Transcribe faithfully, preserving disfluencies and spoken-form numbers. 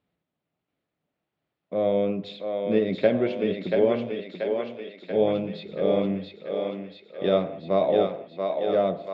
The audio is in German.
Und nee, in Cambridge bin ich geboren. Und ähm, ja, war auch, war auch ja,